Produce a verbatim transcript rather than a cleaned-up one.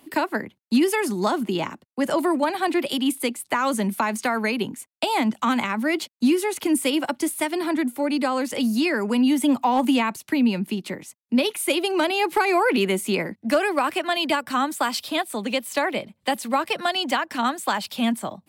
covered. Users love the app, with over one hundred eighty-six thousand five-star ratings. And, on average, users can save up to seven hundred forty dollars a year when using all the app's premium features. Make saving money a priority this year. Go to rocketmoney.com slash cancel to get started. That's rocketmoney.com slash cancel.